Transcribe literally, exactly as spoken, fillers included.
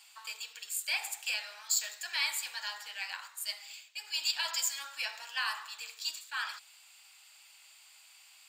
di Bristest che avevano scelto me insieme ad altre ragazze, e quindi oggi sono qui a parlarvi del kit fan